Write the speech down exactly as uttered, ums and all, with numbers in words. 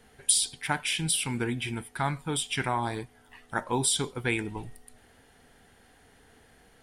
Attractions from the region of Campos Gerais are also available.